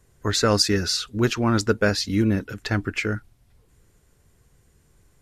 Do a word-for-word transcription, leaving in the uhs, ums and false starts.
or Celsius, which one is the best unit of temperature?